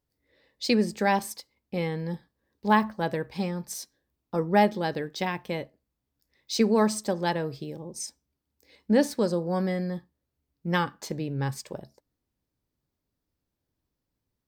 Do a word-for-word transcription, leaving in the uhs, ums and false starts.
She was dressed in black leather pants, a red leather jacket. She wore stiletto heels. This was a woman not to be messed with.